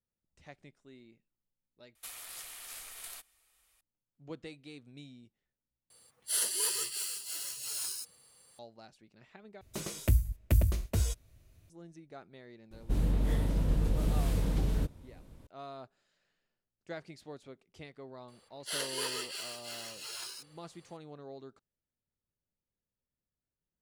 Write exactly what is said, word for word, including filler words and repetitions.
technically, like, what they gave me all last week, and I haven't got. Lindsay got married, and they're. Uh, yeah. Uh, DraftKings Sportsbook, can't go wrong. Also, uh, must be twenty-one or older.